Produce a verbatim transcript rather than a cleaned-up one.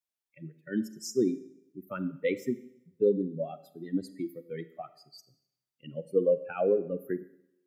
and returns to sleep, we find the basic building blocks for the M S P four thirty clock system: an ultra-low power, low frequency